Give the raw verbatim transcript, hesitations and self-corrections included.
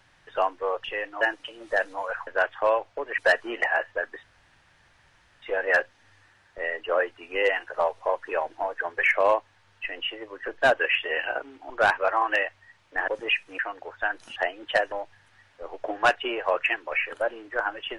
نظام را که این در نوع حفاظت‌ها خودش بدیل هست. در بسیاری از جای دیگه انقلاب‌ها، قیام‌ها، جنبش‌ها چنین چیزی وجود نداشته. اون رهبران نه خودش میشون گفتن تعیین کرد و حکومتی حاکم باشه، ولی اینجا همه چیز